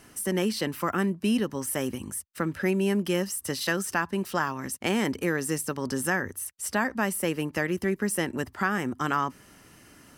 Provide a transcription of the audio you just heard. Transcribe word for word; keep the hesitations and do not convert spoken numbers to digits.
Destination for unbeatable savings. From premium gifts to show-stopping flowers and irresistible desserts. Start by saving thirty-three percent with Prime on all